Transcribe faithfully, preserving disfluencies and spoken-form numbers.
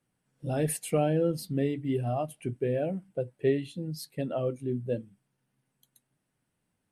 Life trials may be hard to bear, but patience can outlive them.